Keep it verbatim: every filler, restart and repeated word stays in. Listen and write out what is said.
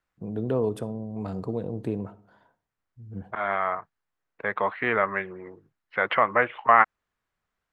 đứng đầu trong mảng công nghệ thông tin mà. Ừ. À, thế có khi là mình sẽ chọn Bách Khoa.